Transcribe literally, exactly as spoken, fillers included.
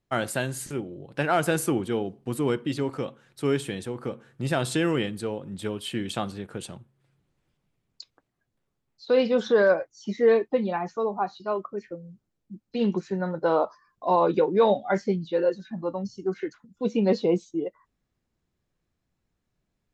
二三四五，但是二三四五就不作为必修课，作为选修课。你想深入研究，你就去上这些课程。所以就是其实对你来说的话，学校的课程并不是那么的呃有用，而且你觉得就是很多东西都是重复性的学习。